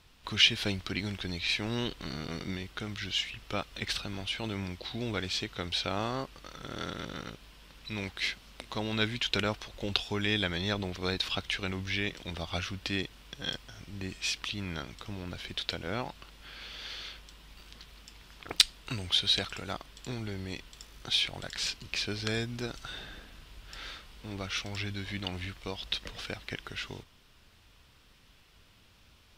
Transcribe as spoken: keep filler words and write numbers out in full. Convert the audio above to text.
cocher Find Polygon Connection, euh, mais comme je suis pas extrêmement sûr de mon coup, on va laisser comme ça. Euh, donc, comme on a vu tout à l'heure, pour contrôler la manière dont va être fracturé l'objet, on va rajouter euh, des splines comme on a fait tout à l'heure. Donc ce cercle là, on le met sur l'axe X Z. On va changer de vue dans le viewport pour faire quelque chose.